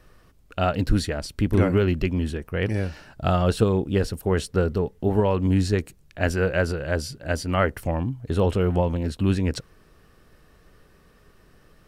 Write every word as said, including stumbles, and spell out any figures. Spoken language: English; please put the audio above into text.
uh, enthusiasts, people right. who really dig music, right? Yeah. Uh, so yes, of course, the the overall music as a as a as as an art form is also evolving. It's losing its